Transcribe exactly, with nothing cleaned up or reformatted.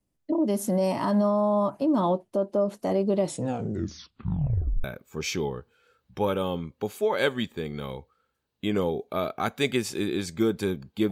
そうですね。あの、今、夫と二人暮らしなんです。That for sure. But um, before everything, though, you know, uh, I think it's it's good to give